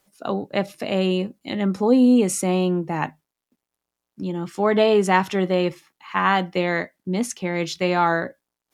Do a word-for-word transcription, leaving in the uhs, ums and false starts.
a, if a an employee is saying that, you know, four days after they've had their miscarriage, they are